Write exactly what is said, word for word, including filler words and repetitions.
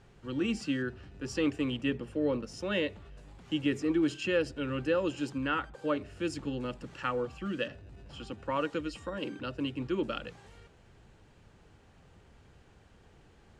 release here, the same thing he did before on the slant. He gets into his chest, and Odell is just not quite physical enough to power through that. It's just a product of his frame. Nothing he can do about it.